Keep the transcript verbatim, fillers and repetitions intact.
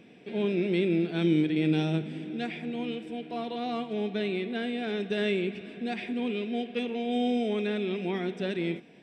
من أمرنا نحن الفقراء بين يديك، نحن المقرون المعترف